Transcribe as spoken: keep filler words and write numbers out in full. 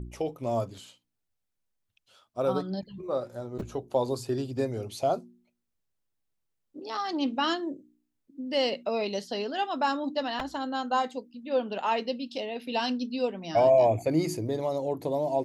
Çok nadir. Arada Anladım. gidiyorum da yani böyle çok fazla seri gidemiyorum. Sen? Yani ben de öyle sayılır ama ben muhtemelen senden daha çok gidiyorumdur. Ayda bir kere falan gidiyorum yani. Aa, sen iyisin. Benim hani ortalama